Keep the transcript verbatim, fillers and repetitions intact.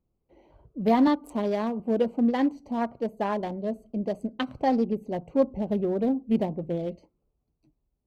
Werner Zeyer wurde vom Landtag des Saarlandes in dessen achter Legislaturperiode wiedergewählt.